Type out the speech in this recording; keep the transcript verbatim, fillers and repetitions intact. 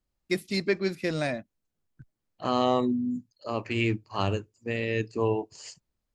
किस चीज पे क्विज खेलना है? अम, अभी भारत में जो